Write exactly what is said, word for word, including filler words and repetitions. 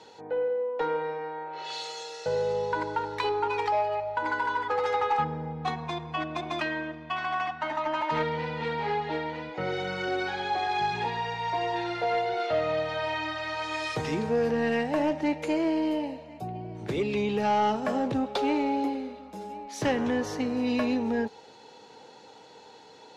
දිවර ඇදකේ වෙලිලා දුකේ සැනසීම